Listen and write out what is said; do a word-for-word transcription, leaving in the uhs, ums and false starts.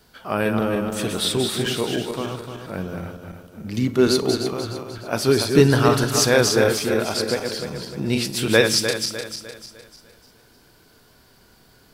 eine philosophische Oper, eine Liebesoper. Also es beinhaltet sehr, sehr viele Aspekte. Nicht zuletzt